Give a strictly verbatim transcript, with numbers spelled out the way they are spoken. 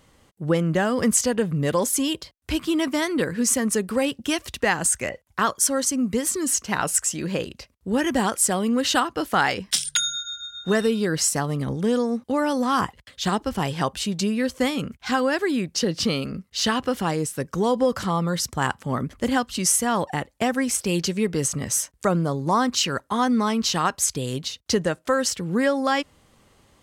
Window instead of middle seat? Picking a vendor who sends a great gift basket? Outsourcing business tasks you hate? What about selling with Shopify? Whether you're selling a little or a lot, Shopify helps you do your thing, however you cha-ching. Shopify is the global commerce platform that helps you sell at every stage of your business. From the launch your online shop stage to the first real life.